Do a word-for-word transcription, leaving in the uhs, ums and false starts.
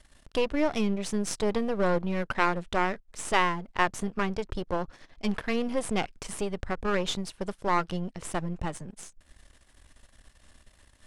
Gabriel Anderson stood in the road near a crowd of dark, sad, absent-minded people, and craned his neck to see the preparations for the flogging of seven peasants.